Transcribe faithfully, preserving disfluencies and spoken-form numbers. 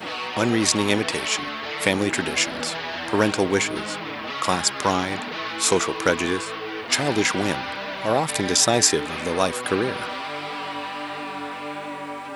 Unreasoning imitation, family traditions, parental wishes, class pride, social prejudice, childish whim are often decisive of the life career.